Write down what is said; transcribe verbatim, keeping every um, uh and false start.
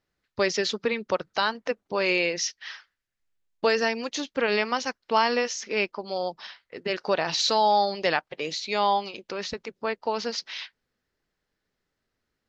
pues es súper importante, pues pues hay muchos problemas actuales eh, como del corazón, de la presión y todo este tipo de cosas